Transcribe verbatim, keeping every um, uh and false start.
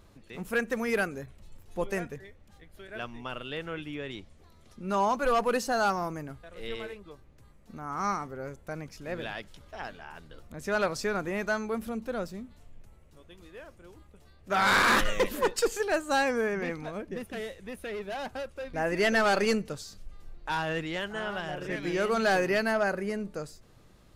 ¿Sí? Un frente muy grande, potente. Exuberante. La Marlene Olivari. No, pero va por esa edad más o menos. La Rocío eh... Marengo. No, pero está next level. La, ¿qué estás hablando? Encima la Rocío no tiene tan buen frontero, ¿sí? No tengo idea, pregunto. ¡Ah! Mucho se la sabe de, de memoria. De esa, de esa edad. La Adriana Barrientos. Adriana ah, Barrientos. Se pilló con la Adriana Barrientos.